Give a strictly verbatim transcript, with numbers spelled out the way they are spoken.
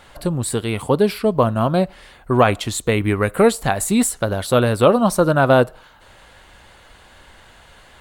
موسیقی خودش رو با نام Righteous Baby Records تأسیس و در سال هزار و نهصد و نود